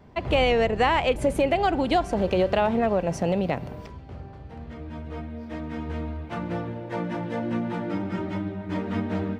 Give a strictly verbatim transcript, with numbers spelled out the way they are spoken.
Que de verdad eh, se sienten orgullosos de que yo trabaje en la gobernación de Miranda.